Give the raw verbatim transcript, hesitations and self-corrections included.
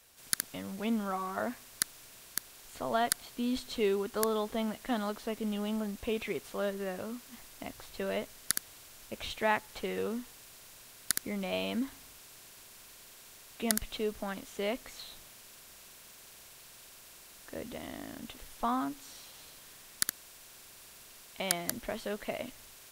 and WinRAR. Select these two with the little thing that kind of looks like a New England Patriots logo next to it. Extract to your name, GIMP two point six. Go down to fonts and press OK.